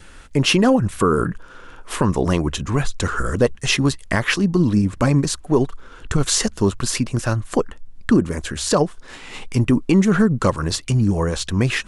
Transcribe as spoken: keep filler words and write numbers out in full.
and she now inferred, from the language addressed to her, that she was actually believed by Miss Gwilt to have set those proceedings on foot, to advance herself, and to injure her governess in your estimation.